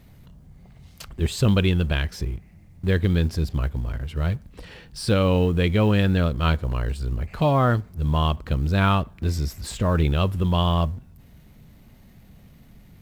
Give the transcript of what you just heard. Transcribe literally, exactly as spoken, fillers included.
There's somebody in the backseat. They're convinced it's Michael Myers, right? So they go in. They're like, Michael Myers is in my car. The mob comes out. This is the starting of the mob.